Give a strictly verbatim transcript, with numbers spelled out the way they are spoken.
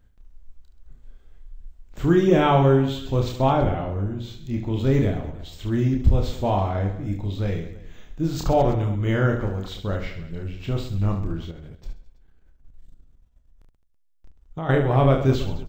Three hours plus five hours equals eight hours. Three plus five equals eight. This is called a numerical expression. There's just numbers in it. All right, well, how about this one?